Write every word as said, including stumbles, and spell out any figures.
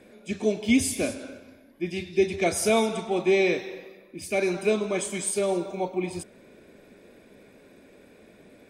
de conquista, de dedicação, de poder estar entrando numa instituição como a Polícia